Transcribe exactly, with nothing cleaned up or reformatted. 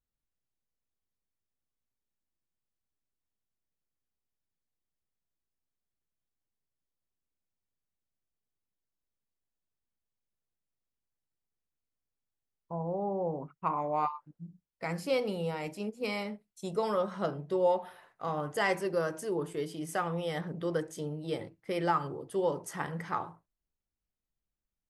哦，好啊，感谢你哎，今天提供了很多呃，在这个自我学习上面很多的经验，可以让我做参考。